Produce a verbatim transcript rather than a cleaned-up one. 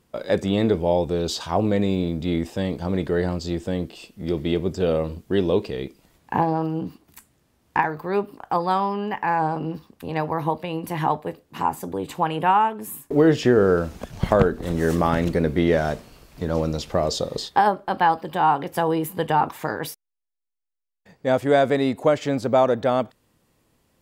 At the end of all this, how many do you think, how many greyhounds do you think you'll be able to relocate? Um, our group alone, um, you know, we're hoping to help with possibly twenty dogs. Where's your heart and your mind going to be at, you know, in this process? Uh, about the dog. It's always the dog first. Now, if you have any questions about adopt,